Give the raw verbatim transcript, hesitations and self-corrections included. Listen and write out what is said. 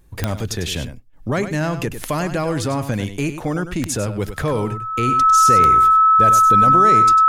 competition. Right now, get five dollars off any eight-corner pizza with code eight save. That's the number eight,